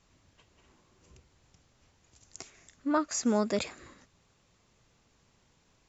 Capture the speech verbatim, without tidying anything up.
макс модарь